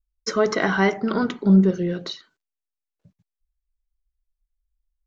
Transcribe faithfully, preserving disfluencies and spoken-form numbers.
heute erhalten und unberührt.